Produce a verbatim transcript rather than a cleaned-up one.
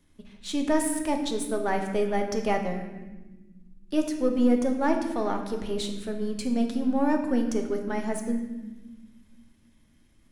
She thus sketches the life they led together. It will be a delightful occupation for me to make you more acquainted with my husband.